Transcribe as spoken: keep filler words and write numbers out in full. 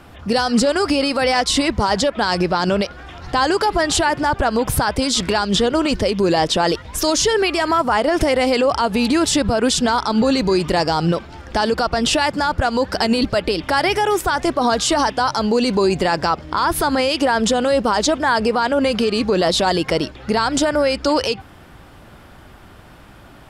ગ્રામજનો ઘેરી વળ્યા છે ભાજપના આગેવાનોને। તાલુકા પંચાયતના પ્રમુખ સાથે જ ગ્રામજનોની થઈ બોલાચાલી। સોશિયલ મીડિયામાં વાયરલ થઈ રહેલો આ વિડીયો છે ભરૂચના અંબોલી બોઈદ્રા ગામનો। તાલુકા પંચાયતના પ્રમુખ અનિલ પટેલ કાર્યકરો સાથે પહોંચ્યા હતા અંબોલી બોઈદ્રા ગામ। આ સમયે ગ્રામજનોએ ભાજપના આગેવાનોને ઘેરી બોલાચાલી કરી। ગ્રામજનોએ તો એક